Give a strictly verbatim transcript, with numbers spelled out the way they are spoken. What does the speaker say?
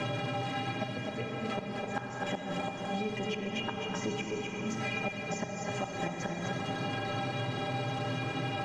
situations